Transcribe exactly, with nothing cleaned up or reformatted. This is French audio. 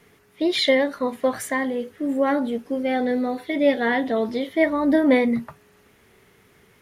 Fisher renforça les pouvoirs du gouvernement fédéral dans différents domaines.